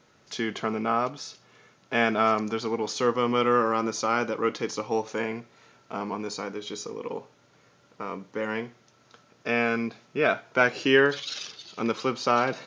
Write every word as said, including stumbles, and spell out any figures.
to turn the knobs, and um, there's a little servo motor around the side that rotates the whole thing. Um, on this side there's just a little um, bearing, and yeah, back here on the flip side